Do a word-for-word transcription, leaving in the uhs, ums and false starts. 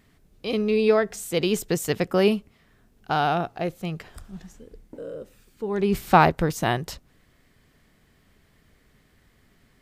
in New York City specifically, uh, I think, what is it, uh, forty-five percent